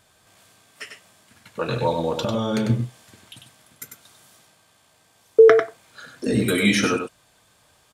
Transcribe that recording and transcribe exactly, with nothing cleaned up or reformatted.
Run it one more time. There you go, you should have